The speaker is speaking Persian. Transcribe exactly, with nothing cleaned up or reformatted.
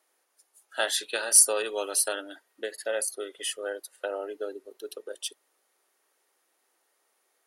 هرچی که هست سایه بالا سرمه. بهتر از تویی که شوهرتو فراری دادی با دوتا بچه.